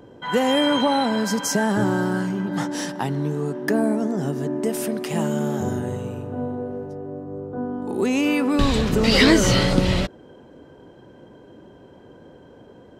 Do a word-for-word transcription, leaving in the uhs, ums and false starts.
There was a time I knew a girl of a different kind. We ruled the world.